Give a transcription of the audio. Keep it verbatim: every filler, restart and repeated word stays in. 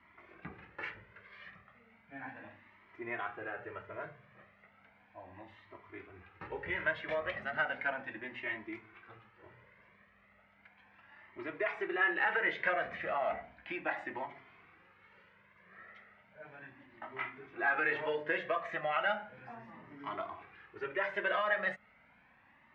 اثنين عشرات اثنين على ثلاثة مثلا او نص تقريبا. اوكي ماشي واضح. اذا هذا الكرنت اللي بيمشي عندي، واذا بدي احسب الان الافريج كرنت في ار كيف بحسبه؟ الافريج فولتج بقسمه على على ار. واذا بدي احسب الار ام اس